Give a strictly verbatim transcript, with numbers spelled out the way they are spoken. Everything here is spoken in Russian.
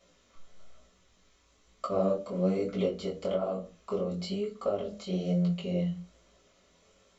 как выглядит рак груди картинки